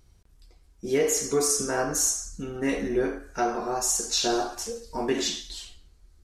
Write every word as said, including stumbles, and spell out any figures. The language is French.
Jets Bosmans naît le à Brasschaat en Belgique.